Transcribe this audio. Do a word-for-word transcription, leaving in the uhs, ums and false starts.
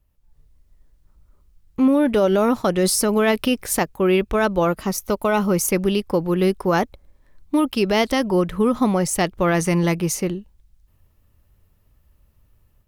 মোৰ দলৰ সদস্যগৰাকীক চাকৰিৰ পৰা বৰ্খাস্ত কৰা হৈছে বুলি ক'বলৈ কোৱাত মোৰ কিবা এটা গধুৰ সমস্যাত পৰা যেন লাগিছিল।